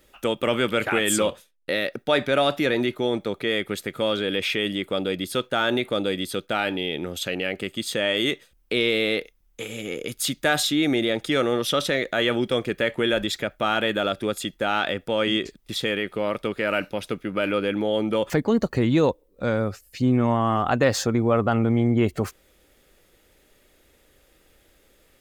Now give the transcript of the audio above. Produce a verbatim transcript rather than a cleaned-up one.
proprio per Cazzo. quello. Eh, poi però ti rendi conto che queste cose le scegli quando hai diciotto anni, quando hai diciotto anni non sai neanche chi sei, e, e, e città simili, anch'io non lo so se hai avuto anche te quella di scappare dalla tua città e poi ti sei ricordato che era il posto più bello del mondo. Fai conto che io eh, fino a adesso, riguardandomi indietro,